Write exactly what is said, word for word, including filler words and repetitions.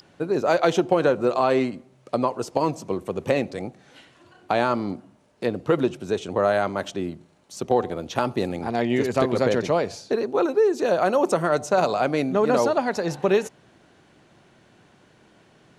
It is. I, I should point out that I am not responsible for the painting. I am in a privileged position where I am actually supporting it and championing. And are you, is that, was that painting. Your choice? It, well, it is, yeah. I know it's a hard sell. I mean, no, you no, know, it's not a hard sell, but it's